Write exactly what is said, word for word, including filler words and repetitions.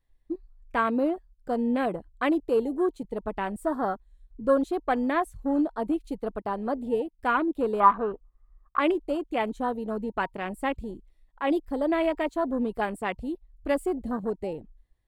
तामिळ, कन्नड आणि तेलुगू चित्रपटांसह दोनशे पन्नासहून अधिक चित्रपटांमध्ये काम केले आहे आणि ते त्यांच्या विनोदी पात्रांसाठी आणि खलनायकाच्या भूमिकांसाठी प्रसिद्ध होते.